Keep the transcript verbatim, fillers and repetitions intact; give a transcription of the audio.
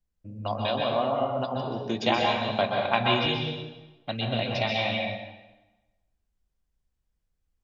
Nó nếu mà nó nó không từ, từ trai nó phải là Ani chứ. Ani mới là anh trai nha.